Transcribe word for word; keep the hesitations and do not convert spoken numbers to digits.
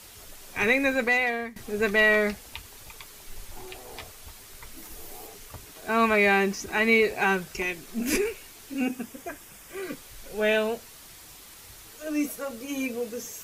I think there's a bear. There's a bear. Oh my god. I need... Okay. Well... At least I'll be able to...